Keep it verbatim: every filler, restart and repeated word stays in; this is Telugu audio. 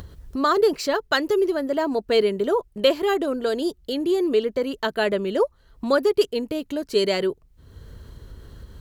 మానెక్షా పంతొమ్మిది వందల ముప్పై రెండులో డెహ్రాడూన్లోని ఇండియన్ మిలిటరీ అకాడమీలో మొదటి ఇన్టేక్లో చేరారు.